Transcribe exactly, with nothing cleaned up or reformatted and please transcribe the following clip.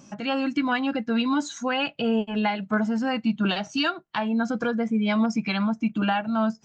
La materia de último año que tuvimos fue eh, la, el proceso de titulación. Ahí nosotros decidíamos si queremos titularnos